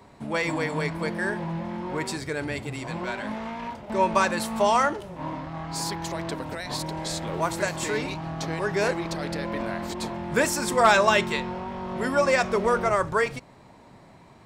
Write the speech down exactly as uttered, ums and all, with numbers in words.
way, way, way quicker, which is going to make it even better. Going by this farm. Six right of a crest. Slow. Watch that tree. We're good. Very tight end left. This is where I like it. We really have to work on our braking.